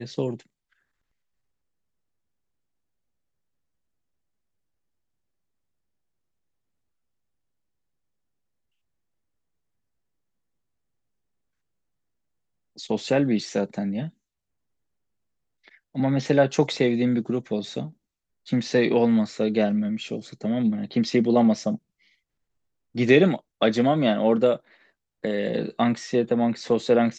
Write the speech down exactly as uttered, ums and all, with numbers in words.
diye sordum. Sosyal bir iş zaten ya. Ama mesela çok sevdiğim bir grup olsa, kimse olmasa, gelmemiş olsa, tamam mı? Yani kimseyi bulamasam giderim, acımam yani. Orada e, anksiyete, anksiyete, sosyal anksiyete